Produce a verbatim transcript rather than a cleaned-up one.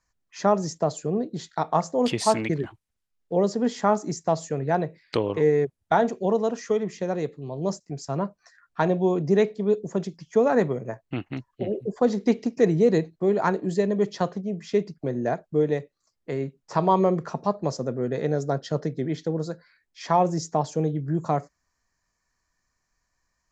şarj istasyonunu iş, aslında orası park yeri. Orası bir şarj istasyonu. Yani e, bence oralara şöyle bir şeyler yapılmalı. Nasıl diyeyim sana? Hani bu direk gibi ufacık dikiyorlar ya böyle. Hı hı, o hı. ufacık diktikleri yeri böyle hani üzerine böyle çatı gibi bir şey dikmeliler. Böyle e, tamamen bir kapatmasa da böyle en azından çatı gibi. İşte burası şarj istasyonu gibi büyük harf